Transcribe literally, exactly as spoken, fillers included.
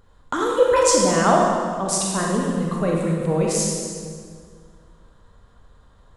"Are you better now?" asked Fanny in a quavering voice.